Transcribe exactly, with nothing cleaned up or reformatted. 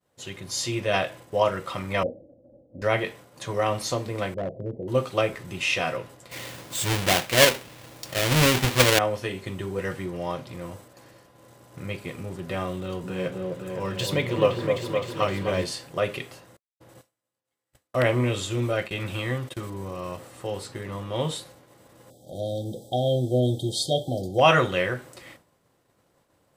So you can see that water coming out. Drag it to around something like that to make it look like the shadow. Zoom back out, and you know, you can play around with it. You can do whatever you want, you know. Make it move it down a little bit, a little bit or just make it look, look, look, look how you guys like it. Alright, I'm going to zoom back in here to uh, full screen almost. And I'm going to select my water layer.